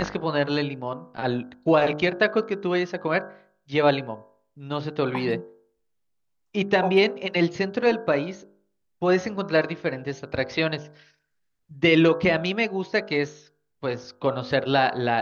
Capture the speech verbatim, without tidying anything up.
que ponerle limón. Al cualquier taco que tú vayas a comer, lleva limón. No se te olvide. Y también en el centro del país puedes encontrar diferentes atracciones. De lo que a mí me gusta, que es pues conocer la, la,